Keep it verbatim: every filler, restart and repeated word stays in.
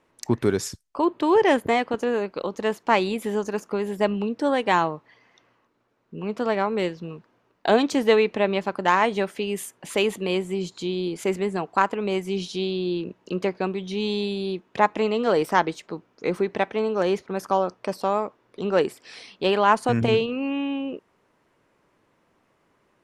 Culturas. culturas, né? Com outra- outros países, outras coisas. É muito legal. Muito legal mesmo. Antes de eu ir para minha faculdade, eu fiz seis meses de, seis meses não, quatro meses de intercâmbio de para aprender inglês, sabe? Tipo, eu fui para aprender inglês para uma escola que é só inglês. E aí lá só Uhum. tem